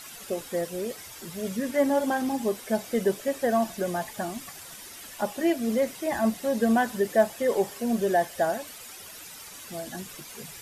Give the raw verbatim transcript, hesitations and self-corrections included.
préféré, vous buvez normalement votre café de préférence le matin. Après, vous laissez un peu de masse de café au fond de la tasse. Ouais, un petit peu.